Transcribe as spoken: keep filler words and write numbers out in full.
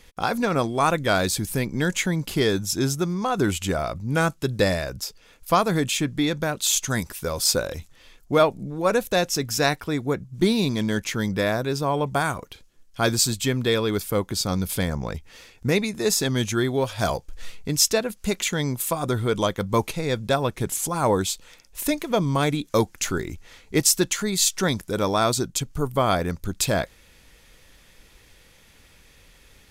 I've known a lot of guys who think nurturing kids is the mother's job, not the dad's. Fatherhood should be about strength, they'll say. Well, what if that's exactly what being a nurturing dad is all about? Hi, this is Jim Daly with Focus on the Family. Maybe this imagery will help. Instead of picturing fatherhood like a bouquet of delicate flowers, think of a mighty oak tree. It's the tree's strength that allows it to provide and protect.